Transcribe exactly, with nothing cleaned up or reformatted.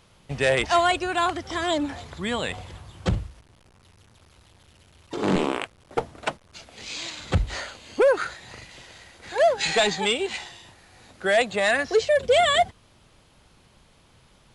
date. Oh, I do it all the time. Really? Woo! Woo! You guys meet? Greg, Janice? We sure did.